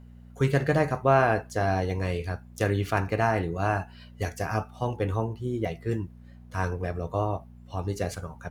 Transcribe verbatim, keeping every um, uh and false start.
คุยกันก็ได้ครับว่าจะยังไงครับจะรีฟันก็ได้หรือว่าอยากจะอัพห้องเป็นห้องที่ใหญ่ขึ้นทางโรงแรมเราก็พร้อมที่จะสนองครับ